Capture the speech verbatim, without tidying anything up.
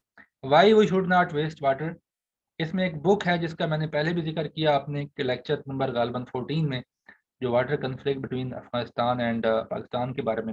why we should not waste water, इसमें एक book है जिसका मैंने पहले भी जिक्र किया आपने कि लेक्चर नंबर गालबन फोर्टीन में, जो water conflict between Afghanistan and Pakistan के बारे में